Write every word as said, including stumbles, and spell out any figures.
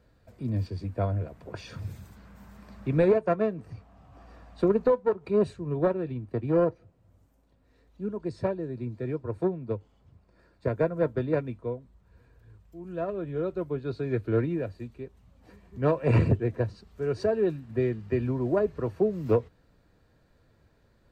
y necesitaban el apoyo. Inmediatamente, sobre todo porque es un lugar del interior, y uno que sale del interior profundo. O sea, acá no me voy a pelear ni con un lado ni el otro, pues yo soy de Florida, así que no es de caso. Pero sale del, del, del Uruguay profundo,